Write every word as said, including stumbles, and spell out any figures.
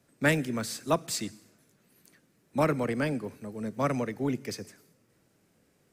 mängimas lapsi marmorimängu, nagu need marmorikuulikesed.